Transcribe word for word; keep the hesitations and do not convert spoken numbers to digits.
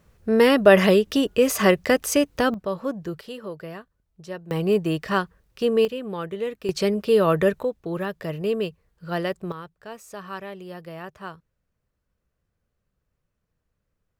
मैं बढ़ई की इस हरकत से तब बहुत दुखी हो गया जब मैंने देखा कि मेरे मॉड्यूलर किचन के ऑर्डर को पूरा करने में गलत माप का सहारा लिया गया था।